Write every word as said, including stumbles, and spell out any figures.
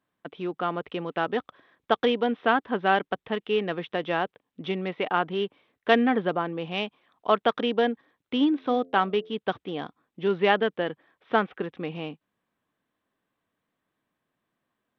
ساتھ ہی حکامت کے مطابق تقریباً سات ہزار پتھر کے نوشتہ جات جن میں سے آدھے کنڑ زبان میں ہیں اور تقریباً تین سو تانبے کی تختیاں جو زیادہ تر سنسکرت میں ہیں۔